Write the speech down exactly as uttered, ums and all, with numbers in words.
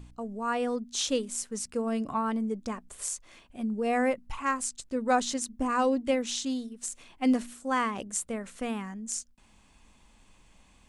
A wild chase was going on in the depths, and where it passed the rushes bowed their sheaves, and the flags their fans.